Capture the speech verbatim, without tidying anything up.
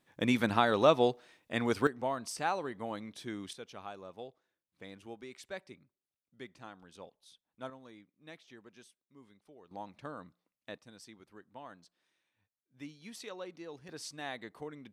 an even higher level. And with Rick Barnes' salary going to such a high level, fans will be expecting big-time results. Not only next year, but just moving forward, long-term at Tennessee with Rick Barnes. The U C L A deal hit a snag, according to